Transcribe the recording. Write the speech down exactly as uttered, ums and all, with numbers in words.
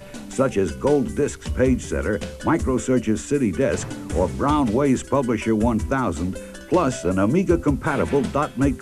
such as Gold Discs Page Setter, Microsearch's City Desk, or Brown Ways Publisher one thousand, plus an Amiga-compatible dot mate